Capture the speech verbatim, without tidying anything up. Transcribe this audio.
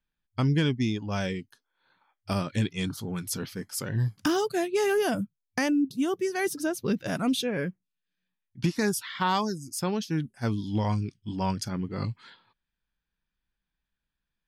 I'm going to be like uh, an influencer fixer. Oh, okay. Yeah, yeah, yeah. And you'll be very successful with that, I'm sure. Because how is someone should have long, long time ago